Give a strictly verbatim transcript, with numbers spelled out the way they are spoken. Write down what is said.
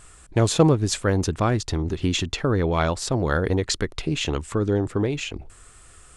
Now some of his friends advised him that he should tarry a while somewhere in expectation of further information.